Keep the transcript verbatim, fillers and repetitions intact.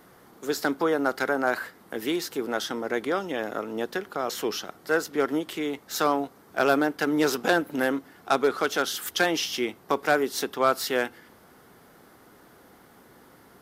Występuje na terenach wiejskich w naszym regionie, ale nie tylko, a susza. Te zbiorniki są elementem niezbędnym, aby chociaż w części poprawić sytuację